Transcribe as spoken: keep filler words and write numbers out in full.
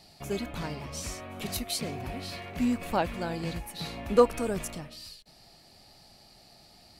Paylaş. Küçük şeyler büyük farklar yaratır. Doktor Ötker.